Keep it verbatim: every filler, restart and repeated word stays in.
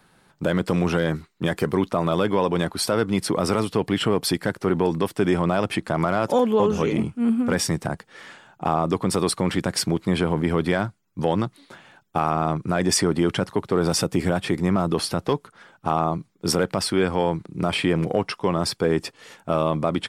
dajme tomu, že nejaké brutálne Lego alebo nejakú stavebnicu a zrazu toho plyšového psíka, ktorý bol dovtedy jeho najlepší kamarát, odloží. odhodí. Mm-hmm. Presne tak. A dokonca to skončí tak smutne, že ho vyhodia von a nájde si ho dievčatko, ktoré zasa tých hračiek nemá dostatok a zrepasuje ho, našije mu očko naspäť, babička